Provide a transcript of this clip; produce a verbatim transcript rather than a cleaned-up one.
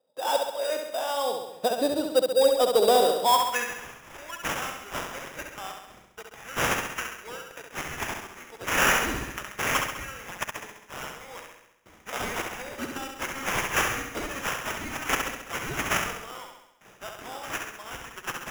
That's where it fell. This is the point of the letter. Hoffman